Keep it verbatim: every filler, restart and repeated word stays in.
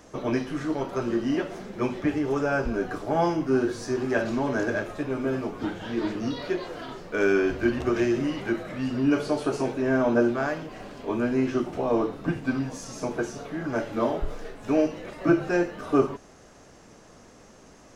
On est toujours en train de les lire. Donc Perry Rhodan, grande série allemande, un, un phénomène, on peut dire unique, euh, de librairie depuis mille neuf cent soixante et un en Allemagne. On en est, je crois, à plus de deux mille six cents fascicules maintenant. Donc peut-être